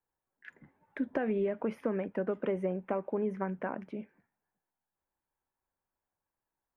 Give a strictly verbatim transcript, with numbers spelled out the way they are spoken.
Tuttavia questo metodo presenta alcuni svantaggi.